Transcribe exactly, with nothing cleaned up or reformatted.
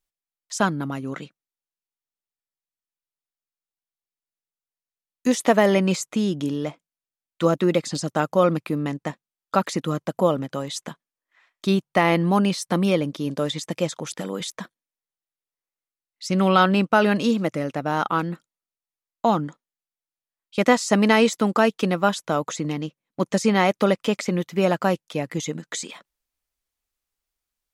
Sanna Majuri. Ystävälleni Stigille tuhatyhdeksänsataakolmekymmentä kaksituhattakolmetoista kiittäen monista mielenkiintoisista keskusteluista. Sinulla on niin paljon ihmeteltävää, Ann. On. Ja tässä minä istun kaikkine vastauksineni, mutta sinä et ole keksinyt vielä kaikkia kysymyksiä.